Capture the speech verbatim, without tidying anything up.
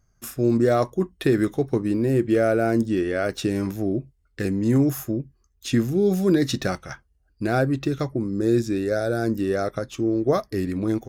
Fumbi akutte ebikopo bina ebya langi eya kyenvu, emmyufu, kivuuvu ne kitaka n'abiteeka ku mmeeza eya langi eya kacungwa erimu enko